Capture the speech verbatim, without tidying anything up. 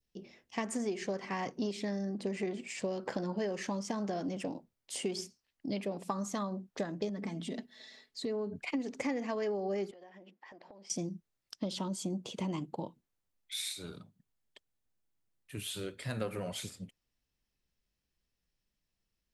他自己说他医生就是说可能会有双向的那种去那种方向转变的感觉，所以我看着看着他为我，我也觉得很很痛心，很伤心，替他难过。是，就是看到这种事情。